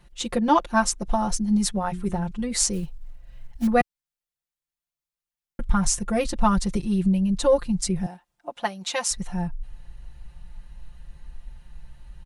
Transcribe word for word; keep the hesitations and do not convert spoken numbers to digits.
She could not ask the parson and his wife without Lucy, and when she would pass the greater part of the evening in talking to her or playing chess with her.